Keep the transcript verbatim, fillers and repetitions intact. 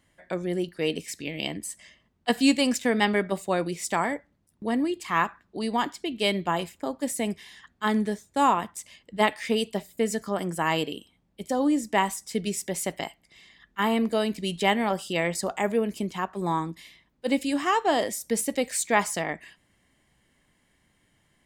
a really great experience. A few things to remember before we start. When we tap, we want to begin by focusing on the thoughts that create the physical anxiety. It's always best to be specific. I am going to be general here so everyone can tap along, but if you have a specific stressor